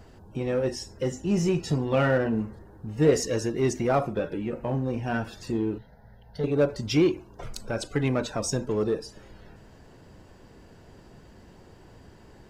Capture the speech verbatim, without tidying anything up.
You know, it's as easy to learn this as it is the alphabet, but you only have to take it up to G. That's pretty much how simple it is.